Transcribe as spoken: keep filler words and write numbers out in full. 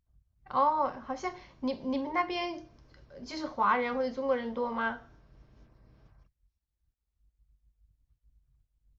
哦，好像你你们那边就是华人或者中国人多吗？